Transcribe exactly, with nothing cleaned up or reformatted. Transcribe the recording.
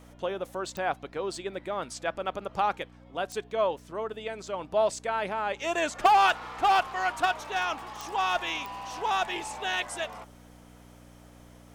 play of the first half. Bagosi in the gun, stepping up in the pocket, lets it go, throw to the end zone, ball sky high. It is caught! Caught for a touchdown! Schwabe! Schwabe snags it!